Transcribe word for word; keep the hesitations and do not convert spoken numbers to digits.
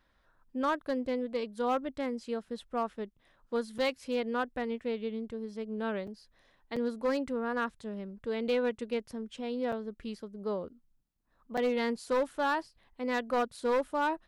Not content with the exorbitancy of his prophet, was vexed he had not penetrated into his ignorance, and was going to run after him, to endeavour to get some change out of the piece of the gold. But he ran so fast, and had got so far,